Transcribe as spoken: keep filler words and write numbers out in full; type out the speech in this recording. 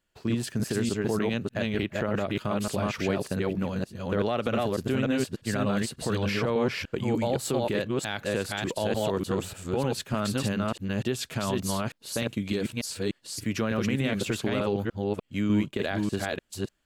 Please consider supporting it at patreon.com slash whitesandnoise. There are a lot of benefits of doing this. You're not only supporting the show, but you also get access to all sorts of bonus content, discounts, thank you gifts. If you join our Maniac Circle level, you get access